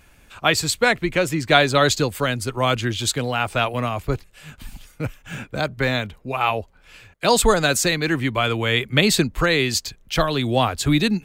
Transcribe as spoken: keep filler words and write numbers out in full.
I suspect because these guys are still friends that Roger's just going to laugh that one off. But that band, wow. Elsewhere in that same interview, by the way, Mason praised Charlie Watts, who he didn't